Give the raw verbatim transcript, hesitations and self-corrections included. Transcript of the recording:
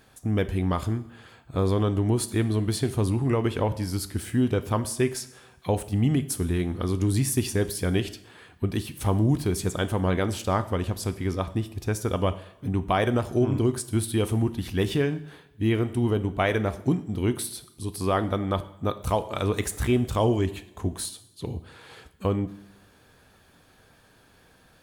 ein Mapping machen, äh, sondern du musst eben so ein bisschen versuchen, glaube ich, auch dieses Gefühl der Thumbsticks auf die Mimik zu legen. Also du siehst dich selbst ja nicht und ich vermute es jetzt einfach mal ganz stark, weil ich habe es halt wie gesagt nicht getestet, aber wenn du beide nach oben mhm. drückst, wirst du ja vermutlich lächeln, während du, wenn du beide nach unten drückst, sozusagen dann nach, nach trau- also extrem traurig guckst. So. Und